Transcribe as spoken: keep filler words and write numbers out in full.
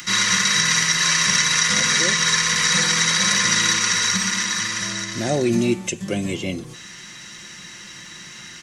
Now we need to bring it in.